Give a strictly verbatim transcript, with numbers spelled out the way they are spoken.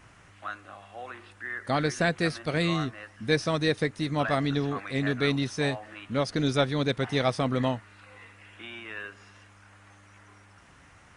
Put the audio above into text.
Quand le Saint-Esprit descendait effectivement parmi nous et nous bénissait lorsque nous avions des petits rassemblements,